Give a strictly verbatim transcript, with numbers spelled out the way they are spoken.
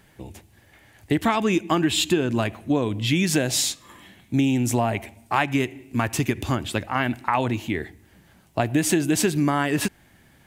They probably understood like, whoa, Jesus means like I get my ticket punched, like I'm out of here. Like this is this is my this is